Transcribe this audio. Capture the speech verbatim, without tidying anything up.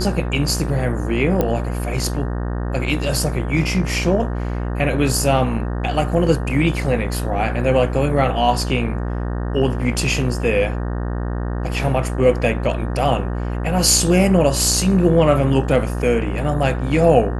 It's like an Instagram reel or like a Facebook, like it's like a YouTube short, and it was um at like one of those beauty clinics, right? And they were like going around asking all the beauticians there like how much work they'd gotten done, and I swear not a single one of them looked over thirty, and I'm like, yo,